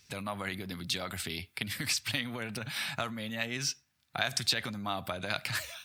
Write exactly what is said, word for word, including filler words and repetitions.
they're not very good with geography. Can you explain where the Armenia is? I have to check on the map. I